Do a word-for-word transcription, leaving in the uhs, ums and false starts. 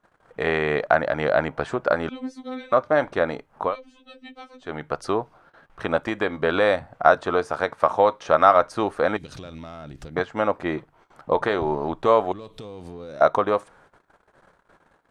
אני, אני, אני פשוט, אני לא מסוגל לענות מהם, כי אני, כל שהם ייפצעו, מבחינתי דמבלה, עד שלא ישחק לפחות שנה רצוף, אין לי בכלל מה להתרגש ממנו, כי אוקיי, הוא, הוא טוב, הוא לא טוב, הכל יופי.